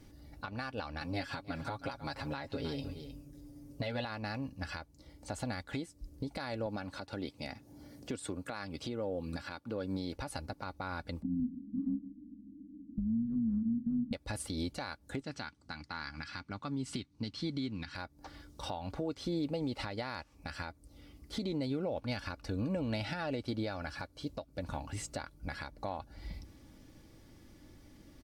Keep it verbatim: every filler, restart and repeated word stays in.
อำนาจเหล่านั้นเนี่ยครับมันก็กลับมาทำร้ายตัวเองในเวลานั้นนะครับศาสนาคริสต์นิกายโรมันคาทอลิกเนี่ยจุดศูนย์กลางอยู่ที่โรมนะครับโดยมีพระสันตะปาปาเป็นเก็บภาษีจากคริสตจักรต่างๆนะครับแล้วก็มีสิทธิ์ในที่ดินนะครับของผู้ที่ไม่มีทายาทนะครับที่ดินในยุโรปเนี่ยครับถึงหนึ่งในห้าเลยทีเดียวนะครับที่ตกเป็นของคริสตจักรนะครับก็